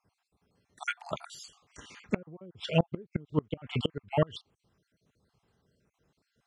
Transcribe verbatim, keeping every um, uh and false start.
That was All Business with Doctor David Parson.